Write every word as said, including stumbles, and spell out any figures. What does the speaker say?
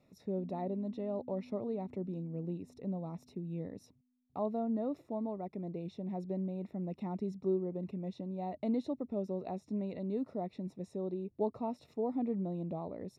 who have died in the jail or shortly after being released in the last two years. Although no formal recommendation has been made from the county's Blue Ribbon Commission yet, initial proposals estimate a new corrections facility will cost four hundred million dollars,